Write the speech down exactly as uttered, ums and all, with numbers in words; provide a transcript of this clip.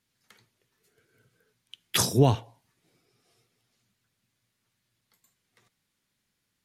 trois